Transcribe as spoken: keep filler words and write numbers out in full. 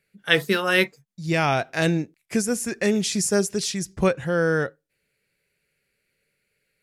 I feel like. Yeah. And because this, I mean, she says that she's put her